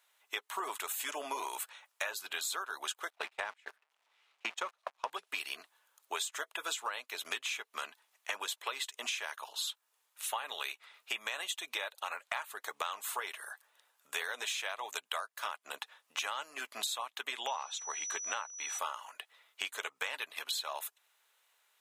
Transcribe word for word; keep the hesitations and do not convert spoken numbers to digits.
It proved a futile move, as the deserter was quickly captured. He took a public beating, was stripped of his rank as midshipman, and was placed in shackles. Finally, he managed to get on an Africa-bound freighter. There in the shadow of the dark continent, John Newton sought to be lost where he could not be found. He could abandon himself